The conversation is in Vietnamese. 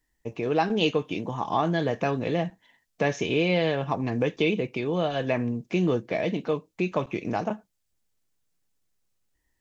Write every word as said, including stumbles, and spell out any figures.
kiểu lắng nghe câu chuyện của họ, nên là tao nghĩ là tao sẽ học ngành báo chí để kiểu ờ, làm cái người kể những câu cái câu chuyện đó đó.